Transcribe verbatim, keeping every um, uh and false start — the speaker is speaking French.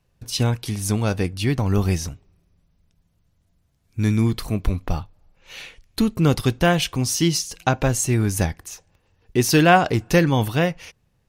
Tien qu'ils ont avec Dieu dans l'oraison. Ne nous trompons pas. Toute notre tâche consiste à passer aux actes. Et cela est tellement vrai